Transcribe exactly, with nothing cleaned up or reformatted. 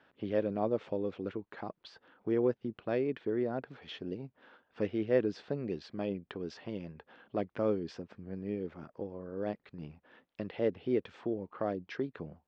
He had another full of little cups, wherewith he played very artificially, for he had his fingers made to his hand, like those of Minerva or Arachne, and had heretofore cried treacle.